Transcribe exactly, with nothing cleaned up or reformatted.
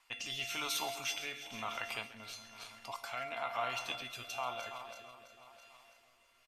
Etliche Philosophen strebten nach Erkenntnis, doch keiner erreichte die totale Erkenntnis.